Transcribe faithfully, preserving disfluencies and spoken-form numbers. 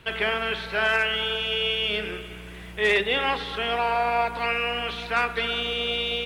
نستعين اهدنا الصراط المستقيم